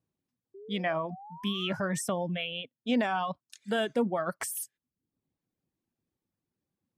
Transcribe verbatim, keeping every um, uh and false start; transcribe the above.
you know, be her soulmate, you know, the the works.